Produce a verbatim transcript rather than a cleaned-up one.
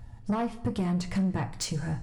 Life began to come back to her.